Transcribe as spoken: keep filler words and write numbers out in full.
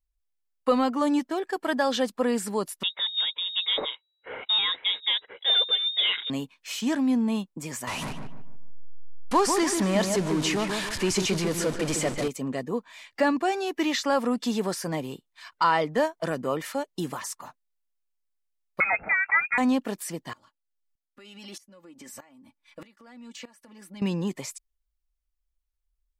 помогло не только продолжать производство, фирменный дизайн. После смерти Гуччо в тысяча девятьсот пятьдесят третьем году компания перешла в руки его сыновей Альдо, Родольфо и Васко. Компания процветала. Появились новые дизайны, в рекламе участвовали знаменитости.